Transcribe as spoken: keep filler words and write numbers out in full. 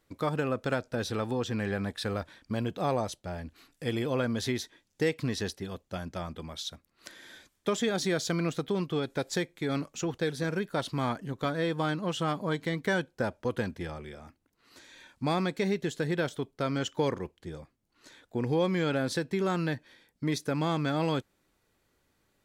kahdella perättäisellä vuosineljänneksellä mennyt alaspäin, eli olemme siis teknisesti ottaen taantumassa. Tosiasiassa minusta tuntuu, että Tsekki on suhteellisen rikas maa, joka ei vain osaa oikein käyttää potentiaaliaan. Maamme kehitystä hidastuttaa myös korruptio. Kun huomioidaan se tilanne, mistä maamme aloittaa,